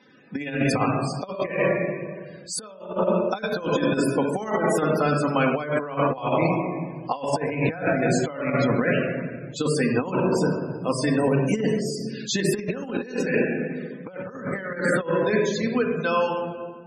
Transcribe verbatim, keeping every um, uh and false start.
the end times. Okay. So, I've told you this before, but sometimes when my wife are out walking, I'll say, hey, Kathy, it's starting to rain. She'll say, no, it isn't. I'll say, no, it is. She'll say, no, it isn't. But her hair is so thick, she wouldn't know